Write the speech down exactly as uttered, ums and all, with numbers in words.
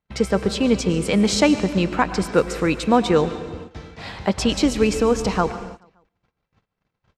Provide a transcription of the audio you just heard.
practice opportunities in the shape of new practice books for each module, a teacher's resource to help